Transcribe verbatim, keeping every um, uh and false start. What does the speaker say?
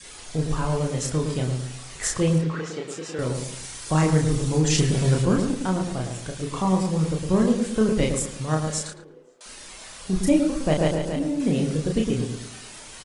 O Paulo Nestokian, exclaimed the Christian Cicero, vibrant with emotion and in a burning eloquence that recalls one of the burning Philippics of Marcus, who take the name at the beginning.